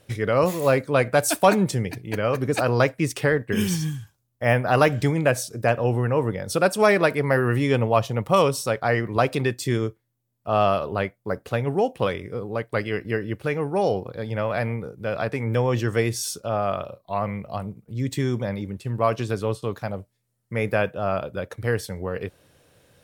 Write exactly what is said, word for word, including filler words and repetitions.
you know, like like that's fun to me, you know, because I like these characters and I like doing that that over and over again. So that's why, like in my review in the Washington Post, like I likened it to uh like like playing a role play, like like you're you're you're playing a role, you know. And the, I think Noah Gervais uh on on YouTube and even Tim Rogers has also kind of made that uh that comparison where it